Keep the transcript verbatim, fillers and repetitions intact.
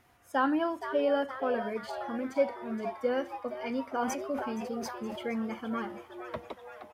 Samuel Taylor Coleridge commented on the dearth of any classical paintings featuring Nehemiah.